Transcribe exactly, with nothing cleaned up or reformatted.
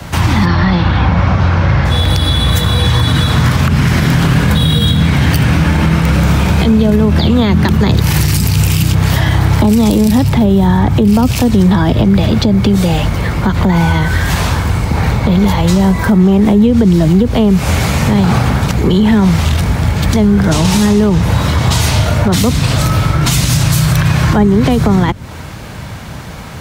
Em Zalo cả nhà cặp này. Cả nhà yêu thích thì uh, inbox số điện thoại em để trên tiêu đề, hoặc là để lại uh, comment ở dưới bình luận giúp em. Đây, Mỹ Hồng đang rộ hoa luôn, và búp, và những cây còn lại